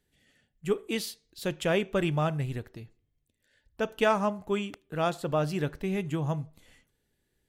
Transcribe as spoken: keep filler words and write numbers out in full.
جو اس سچائی پر ایمان نہیں رکھتے، تب کیا ہم کوئی راست بازی رکھتے ہیں جو ہم